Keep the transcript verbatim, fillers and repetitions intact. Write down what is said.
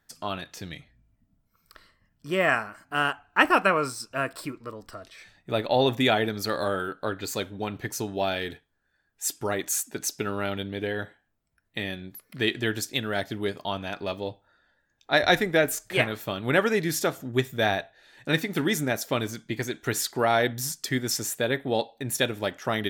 on it to me. Yeah, uh, I thought that was a cute little touch. Like, all of the items are, are, are just like one pixel wide sprites that spin around in midair, and they, they're just interacted with on that level. I, I think that's kind yeah. of fun. Whenever they do stuff with that, and I think the reason that's fun is because it prescribes to this aesthetic, well, instead of like trying to